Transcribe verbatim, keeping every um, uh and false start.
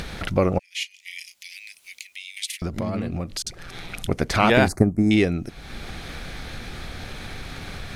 talked about it. What can be used for the bun mm-hmm. and what's, what the toppings yeah. can be, and